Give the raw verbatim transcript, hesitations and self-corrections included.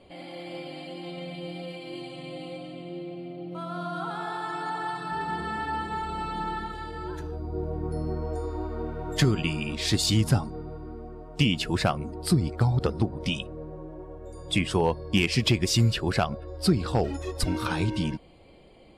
这里是西藏，地球上最高的陆地，据说也是这个星球上最后从海底